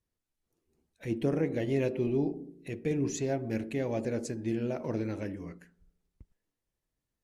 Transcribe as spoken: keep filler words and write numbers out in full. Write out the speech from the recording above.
Aitorrek gaineratu du epe luzean merkeago ateratzen direla ordenagailuak.